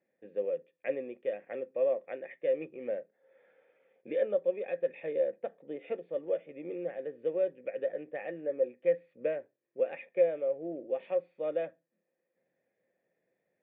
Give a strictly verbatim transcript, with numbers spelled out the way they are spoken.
الزواج، عن النكاح، عن الطلاق، عن أحكامهما، لأن طبيعة الحياة تقضي حرص الواحد منا على الزواج بعد أن تعلم الكسب وأحكامه وحصله.